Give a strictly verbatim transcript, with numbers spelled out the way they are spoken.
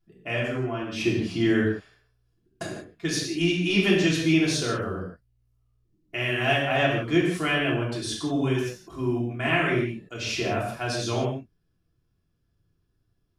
Everyone should hear, because e even just being a server, and I, I have a good friend I went to school with who married a chef, has his own